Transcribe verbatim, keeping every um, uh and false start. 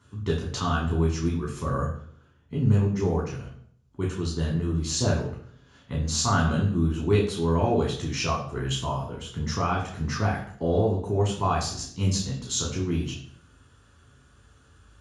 at the time to which we refer, in Middle Georgia, which was then newly settled, and Simon, whose wits were always too sharp for his father's, contrived to contract all the coarse vices incident to such a region.